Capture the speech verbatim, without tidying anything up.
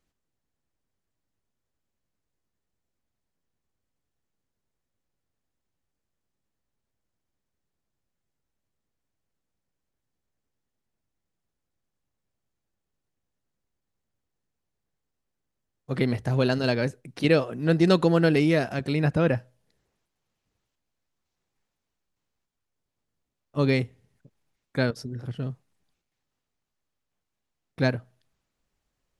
Ok, me estás volando la cabeza. Quiero, no entiendo cómo no leía a Klein hasta ahora. Ok, claro, se desarrolló. Claro.